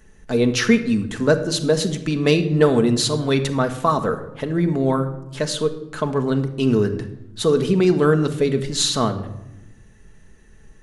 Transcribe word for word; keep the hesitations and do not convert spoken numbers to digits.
I entreat you to let this message be made known in some way to my father, Henry Moore, Keswick, Cumberland, England, so that he may learn the fate of his son.